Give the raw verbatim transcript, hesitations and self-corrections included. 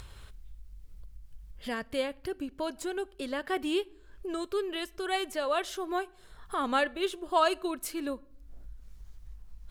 রাতে একটা বিপজ্জনক এলাকা দিয়ে নতুন রেস্তোরাঁয় যাওয়ার সময় আমার বেশ ভয় করছিল।